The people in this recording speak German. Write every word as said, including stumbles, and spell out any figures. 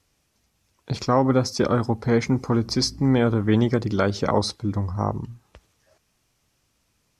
Ich glaube, dass die europäischen Polizisten mehr oder weniger die gleiche Ausbildung haben.